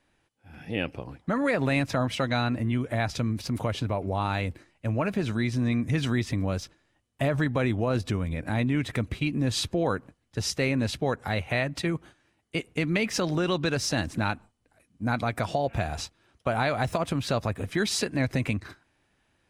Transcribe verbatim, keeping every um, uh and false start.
Yeah, Paulie. Remember we had Lance Armstrong on, and you asked him some questions about why, and one of his reasoning, his reasoning was everybody was doing it. I knew to compete in this sport, to stay in this sport, I had to. It it makes a little bit of sense, not not like a hall pass, but I, I thought to myself, like, if you're sitting there thinking,